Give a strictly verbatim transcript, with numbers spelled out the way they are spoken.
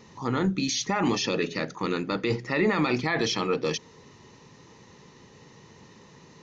کنان بیشتر مشارکت کنند و بهترین عملکردشان را داشته